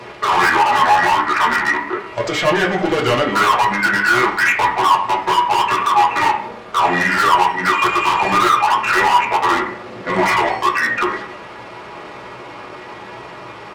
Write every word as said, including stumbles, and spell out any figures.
আচ্ছা স্বামী এখন কোথায় জানেন? আমার নিজে নিজে বিষপান করে আত্মহত্যা করার চেষ্টা করছিল। আমি নিজে আমার নিজের পেটে জখম মেরে হাসপাতালে এমন সমস্ত চিন্তা নেই।